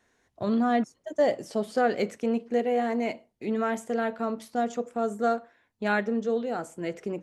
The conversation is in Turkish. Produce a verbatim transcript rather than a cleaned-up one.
Onun haricinde de sosyal etkinliklere yani üniversiteler, kampüsler çok fazla yardımcı oluyor aslında etkinlik